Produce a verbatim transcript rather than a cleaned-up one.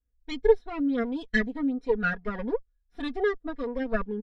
పితృస్వామ్యాన్ని అధిగమించే మార్గాలను సృజనాత్మకంగా వర్ణించే